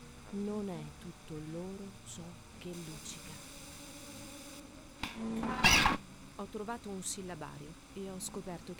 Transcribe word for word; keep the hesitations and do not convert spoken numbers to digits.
non è tutto l'oro ciò che luccica. Ho trovato un sillabario e ho scoperto che